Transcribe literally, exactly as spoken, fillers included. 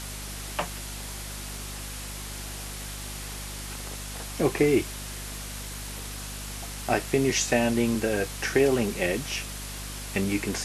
Okay, I finished sanding the trailing edge, and you can